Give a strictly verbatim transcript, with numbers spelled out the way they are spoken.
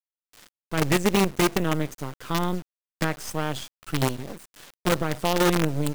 by visiting faithonomics dot com backslash creative, or by following the link